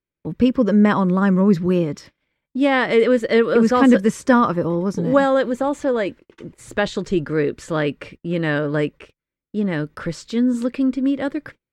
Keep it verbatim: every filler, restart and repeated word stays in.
or people that met online were always weird. Yeah, it was. It was, it was also, kind of the start of it all, wasn't it? Well, it was also like specialty groups, like you know, like you know, Christians looking to meet other